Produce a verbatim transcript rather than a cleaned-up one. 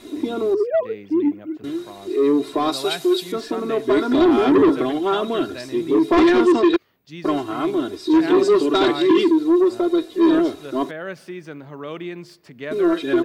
Eu faço as coisas pensando no meu pai e na minha mãe, meu, pra honrar, mano. Eu faço você pra honrar, mano. Vocês vão gostar disso, vocês vão gostar daquilo. The Pharisees and the Herodians together.